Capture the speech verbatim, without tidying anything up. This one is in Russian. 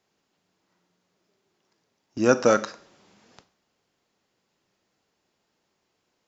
я так